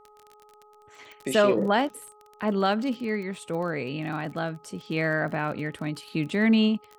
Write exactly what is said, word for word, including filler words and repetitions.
For So sure. let's I'd love to hear your story. You know, I'd love to hear about your twenty-two Q journey.